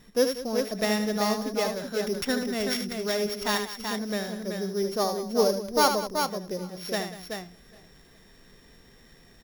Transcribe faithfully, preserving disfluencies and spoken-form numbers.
This point abandoned altogether her determination to raise taxes in America. The result would probably have been the same.